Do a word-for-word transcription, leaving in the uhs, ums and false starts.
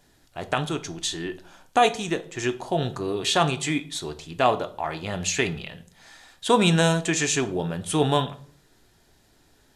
来当做主词，代替的就是空格上一句所提到的 R E M 睡眠，说明呢这就是我们做梦